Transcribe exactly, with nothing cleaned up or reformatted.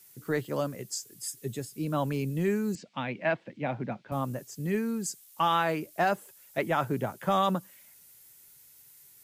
the curriculum, it's, it's it just email me, newsif at yahoo dot com. That's newsif at yahoo dot com.